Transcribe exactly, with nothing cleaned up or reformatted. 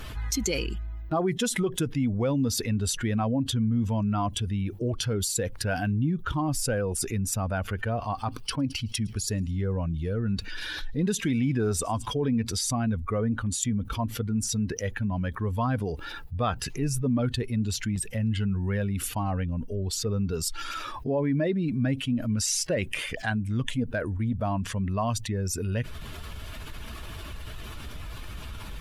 today. Now, we've just looked at the wellness industry, and I want to move on now to the auto sector. And new car sales in South Africa are up twenty-two percent year on year. And industry leaders are calling it a sign of growing consumer confidence and economic revival. But is the motor industry's engine really firing on all cylinders? Or are we maybe making a mistake and looking at that rebound from last year's election?